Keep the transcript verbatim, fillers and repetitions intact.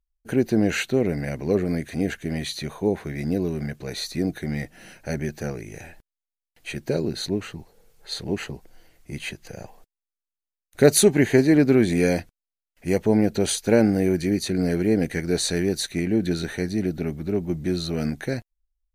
Крытыми шторами, обложенной книжками стихов и виниловыми пластинками, обитал я. Читал и слушал, слушал и читал. К отцу приходили друзья. Я помню то странное и удивительное время, когда советские люди заходили друг к другу без звонка